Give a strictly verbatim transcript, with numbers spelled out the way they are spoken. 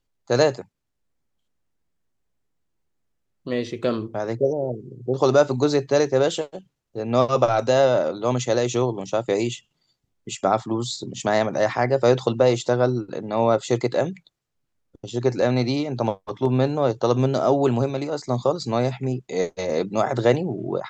ثلاثة. ماشي كمل. بعد كده ندخل بقى في الجزء التالت يا باشا، لأن هو بعدها اللي هو مش هيلاقي شغل ومش عارف يعيش، مش معاه فلوس، مش معاه يعمل أي حاجة، فيدخل بقى يشتغل إن هو في شركة أمن. شركة الأمن دي أنت مطلوب منه، يطلب منه أول مهمة ليه أصلا خالص إن هو يحمي آه، ابن واحد غني